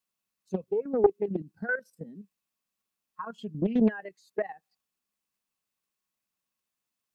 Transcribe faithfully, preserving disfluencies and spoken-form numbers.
So if they were with him in person, how should we not expect